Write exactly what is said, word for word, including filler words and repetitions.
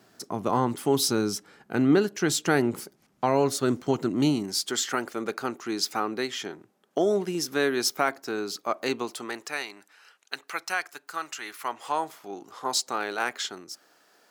of the armed forces, and military strength are also important means to strengthen the country's foundation. All these various factors are able to maintain and protect the country from harmful, hostile actions.